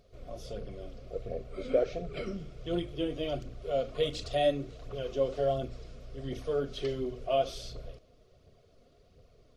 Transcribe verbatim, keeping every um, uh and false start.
I'll second that. Okay, discussion? The only, the only thing on uh, page ten, uh, Joe Carolyn, you referred to us